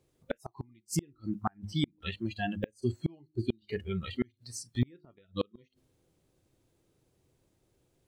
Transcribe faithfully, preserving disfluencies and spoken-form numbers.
besser kommunizieren können mit meinem Team, oder ich möchte eine bessere Führungspersönlichkeit werden, oder ich möchte disziplinierter werden, oder ich möchte